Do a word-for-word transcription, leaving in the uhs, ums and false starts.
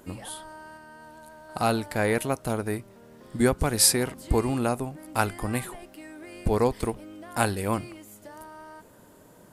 Al caer la tarde, vio aparecer por un lado al conejo, por otro al león.